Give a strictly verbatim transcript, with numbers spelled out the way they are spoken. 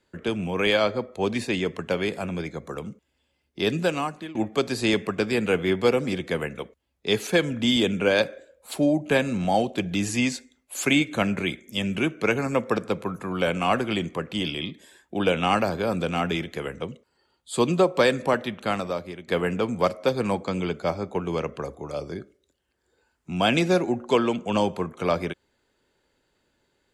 முறையாக பொதி செய்யப்பட்டவை அனுமதிக்கப்படும். எந்த நாட்டில் உற்பத்தி செய்யப்பட்டது என்ற விவரம் இருக்க வேண்டும். எஃப் எம் டி என்ற food and mouth disease free country என்று பிரகடனப்படுத்தப்பட்டுள்ள நாடுகளின் பட்டியலில் உள்ள நாடாக அந்த நாடு இருக்க வேண்டும். சொந்த பயன்பாட்டிற்கானதாக இருக்க வேண்டும். வர்த்தக நோக்கங்களுக்காக கொண்டு வரப்படக்கூடாது. மனிதர் உட்கொள்ளும் உணவுப் பொருட்களாக